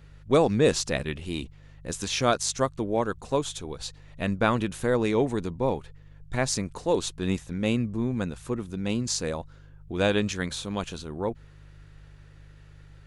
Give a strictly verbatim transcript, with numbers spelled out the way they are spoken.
"Well missed," added he, as the shot struck the water close to us and bounded fairly over the boat, passing close beneath the main boom and the foot of the mainsail without injuring so much as a rope.